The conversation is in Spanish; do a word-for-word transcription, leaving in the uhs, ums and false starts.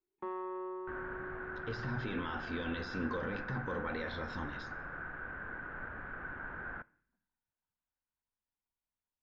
Esta afirmación es incorrecta por varias razones.